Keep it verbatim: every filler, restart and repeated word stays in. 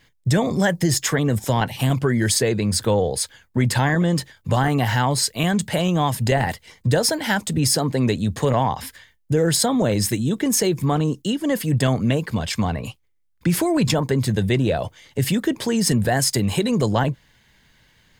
Don't let this train of thought hamper your savings goals. Retirement, buying a house, and paying off debt doesn't have to be something that you put off. There are some ways that you can save money even if you don't make much money. Before we jump into the video, if you could please invest in hitting the like